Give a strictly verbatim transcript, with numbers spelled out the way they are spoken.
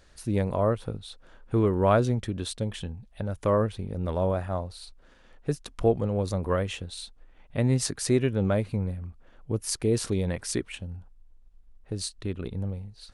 the young artists who were rising to distinction and authority in the lower house. His deportment was ungracious, and he succeeded in making them, with scarcely an exception, his deadly enemies.